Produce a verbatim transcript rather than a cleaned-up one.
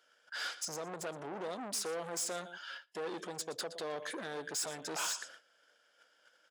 Zusammen mit seinem Bruder, Sir heißt er, der übrigens bei Top Dog äh, gesigned ist.